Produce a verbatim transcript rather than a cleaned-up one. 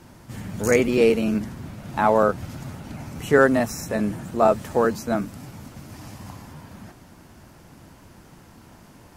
radiating our pureness and love towards them.